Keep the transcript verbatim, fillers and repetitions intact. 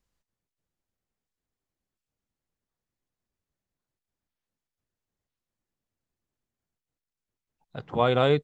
توايلايت